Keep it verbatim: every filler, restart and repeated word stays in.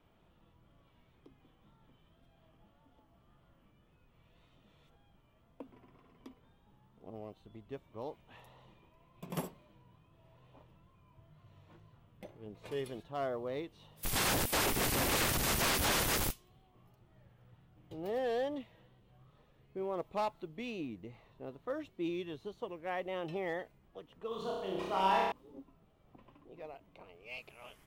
One wants to be difficult. I've been saving tire weights. And then we want to pop the bead. Now the first bead is this little guy down here, which goes up inside. You gotta kind of yank on it.